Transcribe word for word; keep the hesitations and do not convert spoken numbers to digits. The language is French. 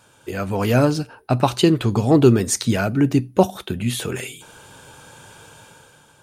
Les Avoriaz appartiennent au grand domaine skiable des Portes du Soleil.